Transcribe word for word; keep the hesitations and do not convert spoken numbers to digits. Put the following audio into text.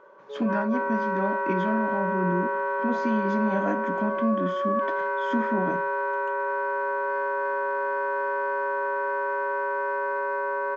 Son dernier président est Jean-Laurent Vonau, conseiller général du canton de Soultz-sous-Forêt.